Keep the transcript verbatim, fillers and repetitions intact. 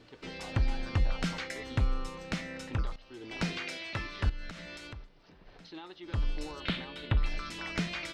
Tip of the bottom iron to help the heat conduct through the metal easier. So now that you've got the four mounting